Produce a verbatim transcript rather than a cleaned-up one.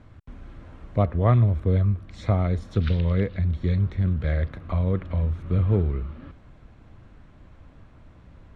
But one of them seized the boy and yanked him back out of the hole.